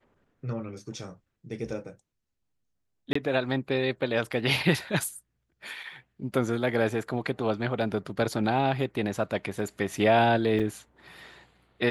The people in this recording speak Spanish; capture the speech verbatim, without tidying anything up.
No, no lo he escuchado. ¿De qué trata? Literalmente de peleas callejeras. Entonces la gracia es como que tú vas mejorando tu personaje, tienes ataques especiales,